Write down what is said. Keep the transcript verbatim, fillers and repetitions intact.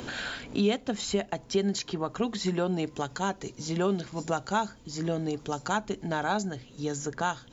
И это все оттеночки вокруг, зеленые плакаты, зеленых в облаках, зеленые плакаты на разных языках.